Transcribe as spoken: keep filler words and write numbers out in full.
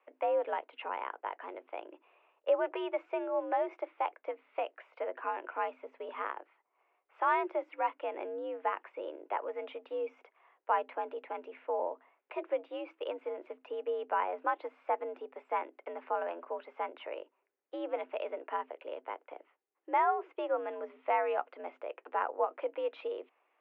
they would like to try out that kind of thing. It would be the single most effective fix to the current crisis we have. Scientists reckon a new vaccine that was introduced by twenty twenty-four could reduce the incidence of T B by as much as seventy percent in the following quarter century, even if it isn't perfectly effective. Mel Spiegelman was very optimistic about what could be achieved